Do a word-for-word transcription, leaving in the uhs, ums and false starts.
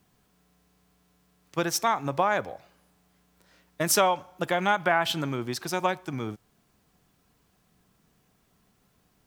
But it's not in the Bible. And so, like, I'm not bashing the movies because I like the movie.